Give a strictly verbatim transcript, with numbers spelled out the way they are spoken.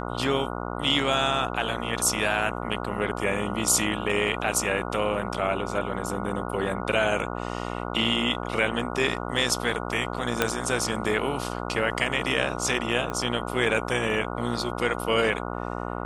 Yo iba a la universidad, me convertía en invisible, hacía de todo, entraba a los salones donde no podía entrar y realmente me desperté con esa sensación de, uff, qué bacanería sería si uno pudiera tener un superpoder.